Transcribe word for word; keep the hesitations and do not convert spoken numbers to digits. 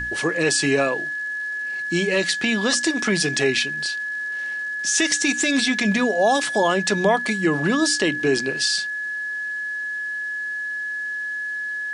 for S E O. E X P listing presentations. sixty things you can do offline to market your real estate business.